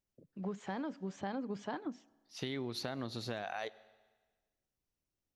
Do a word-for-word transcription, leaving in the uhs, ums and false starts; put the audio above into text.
Gusanos, gusanos, gusanos. Sí, gusanos, o sea, hay,